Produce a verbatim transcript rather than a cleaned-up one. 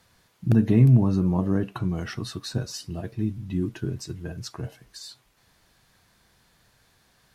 The game was a moderate commercial success, likely due to its advanced graphics.